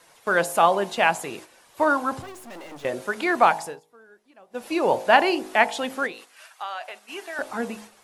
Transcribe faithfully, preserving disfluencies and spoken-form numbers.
for a solid chassis, for a replacement engine, for gearboxes, for you know the fuel. That ain't actually free. Uh, and neither are the